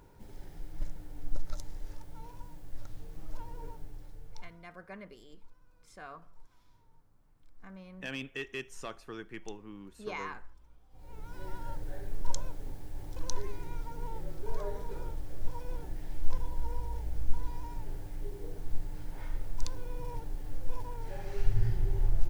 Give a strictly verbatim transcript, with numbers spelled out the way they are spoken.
And never gonna be. So, I mean... I mean, it, it sucks for the people who sort yeah. of...